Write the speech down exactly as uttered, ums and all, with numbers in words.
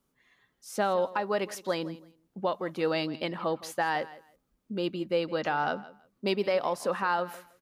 So I would explain what we're doing in hopes that maybe they would, uh, maybe they also have